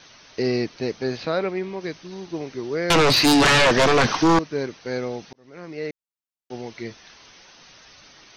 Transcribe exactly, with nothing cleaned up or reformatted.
eh, te, pensaba lo mismo que tú, como que bueno, sí, ya sacaron la scooter, pero por lo menos a mí hay como que